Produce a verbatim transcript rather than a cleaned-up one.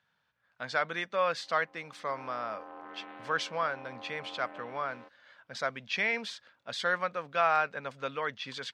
Ang sabi dito, starting from uh, verse one ng James chapter one, ang sabi, James, a servant of God and of the Lord Jesus